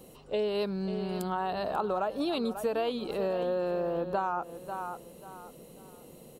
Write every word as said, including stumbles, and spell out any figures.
E, eh, allora io inizierei eh, da